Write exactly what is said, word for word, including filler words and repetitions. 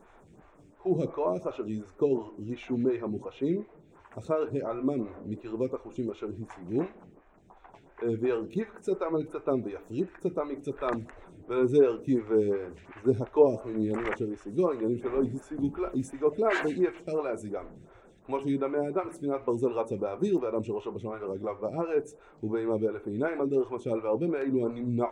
הוא הכוח אשר יזכור רישומי המוחשים, אחר העלמם מקרבת החושים אשר השיגום, וירכיב קצתם על קצתם ויפריד קצתם מקצתם, וזה ירכיב, זה הכוח מעניינים אשר השיגו, עניינים שלא השיגו כלל ואי אפשר להשיגם. כמו שידמה האדם, ספינת ברזל רצה באוויר, ואדם שראשו בשמיים ורגליו בארץ, ובאימה באלף עיניים על דרך משל, והרבה מאלו הנמנע